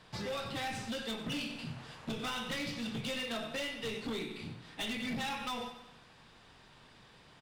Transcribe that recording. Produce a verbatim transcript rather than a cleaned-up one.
Forecast is looking bleak. The foundation is beginning to bend and creak. And if you have no